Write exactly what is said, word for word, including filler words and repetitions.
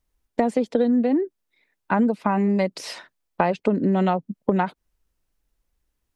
dass ich drin bin. Angefangen mit drei Stunden nur noch pro Nacht